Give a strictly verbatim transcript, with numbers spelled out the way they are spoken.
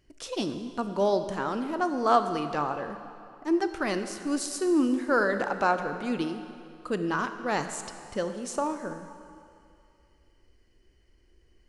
The king of Goldtown had a lovely daughter, and the prince, who soon heard about her beauty, could not rest till he saw her.